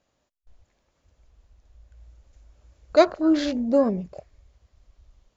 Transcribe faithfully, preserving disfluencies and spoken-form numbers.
как выжить домик